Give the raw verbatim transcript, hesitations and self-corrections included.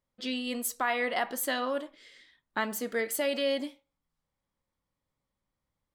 inspired episode. I'm super excited.